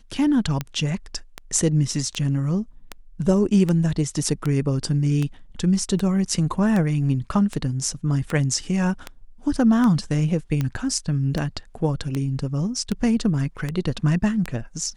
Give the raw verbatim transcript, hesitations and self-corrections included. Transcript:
"Cannot object," said Missus General, "though even that is disagreeable to me, to Mister Dorrit's inquiring in confidence of my friends here what amount they have been accustomed at quarterly intervals to pay to my credit at my banker's."